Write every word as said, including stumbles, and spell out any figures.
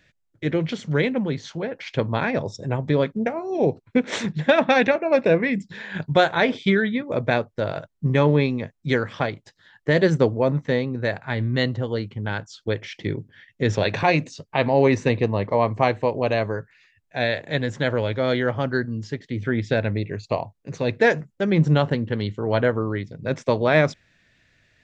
it'll just randomly switch to miles. And I'll be like, no, no, I don't know what that means. But I hear you about the knowing your height. That is the one thing that I mentally cannot switch to is like heights. I'm always thinking like, oh, I'm five foot, whatever. Uh, and it's never like, oh, you're one hundred sixty-three centimeters tall. It's like that, that means nothing to me for whatever reason. That's the last